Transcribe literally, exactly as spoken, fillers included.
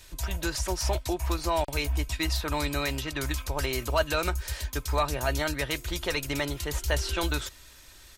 Plus de cinq cents opposants auraient été tués selon une O N G de lutte pour les droits de l'homme. Le pouvoir iranien lui réplique avec des manifestations de